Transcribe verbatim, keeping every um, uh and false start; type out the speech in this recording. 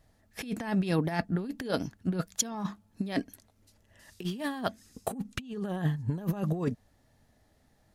Khi ta biểu đạt đối tượng được cho, nhận. Я купила новогодний.